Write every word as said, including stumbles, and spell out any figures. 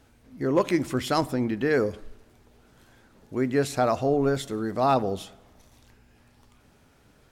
You're looking for something to do. We just had a whole list of revivals.